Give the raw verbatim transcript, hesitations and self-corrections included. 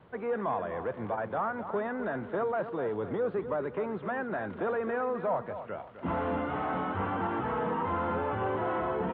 Maggie and Molly, written by Don Quinn and Phil Leslie, with music by the King's Men and Billy Mills Orchestra.